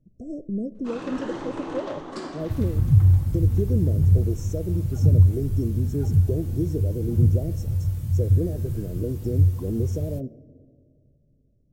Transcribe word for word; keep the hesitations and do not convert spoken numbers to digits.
but might be open to the perfect role, like me. In a given month, over seventy percent of LinkedIn users don't visit other leading job sites. So if you're not looking on LinkedIn, you'll miss out on